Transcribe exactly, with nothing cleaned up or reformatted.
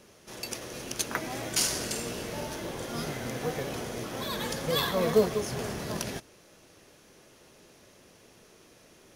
Okay. Go, go, go.